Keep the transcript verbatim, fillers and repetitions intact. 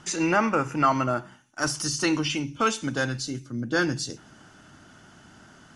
a number of phenomena as distinguishing postmodernity from modernity.